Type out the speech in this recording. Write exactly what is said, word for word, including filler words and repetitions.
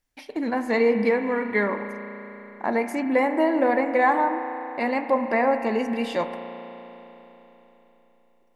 en la serie Gilmore Girls. Alexis Blender, Lauren Graham, Ellen Pompeo y Kelly Bishop.